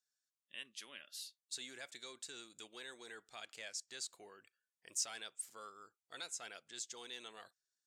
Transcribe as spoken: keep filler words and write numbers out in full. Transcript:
and join us. So you would have to go to the Winner Winner Podcast Discord and sign up for, or not sign up, just join in on our